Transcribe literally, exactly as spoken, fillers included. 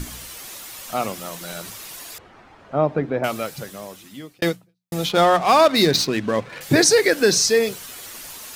I don't know, man. I don't think they have that technology. You okay with pissing in the shower? Obviously, bro. Pissing in the sink